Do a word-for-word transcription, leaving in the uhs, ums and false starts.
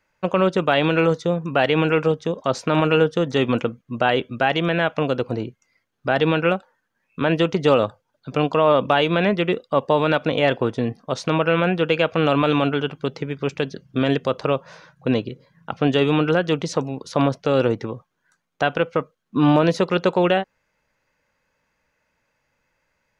कौन रोचे वायुमंडल रोचो बारीमंडल रोचो अस्नमंडल रोचो जैवमंडल बारी बारी मैंने आप देखते बारीमंडल मान जो जल आपंकर वायु मैंने जो पवन आप एयर कहते अस्नमंडल मान जोटा कि आप नॉर्मल मंडल जो पृथ्वी पृष्ठ मेनली पत्थर को लेकिन आप जैवमंडल जो सब समस्त रही तापर मनुष्यकृत कौड़ा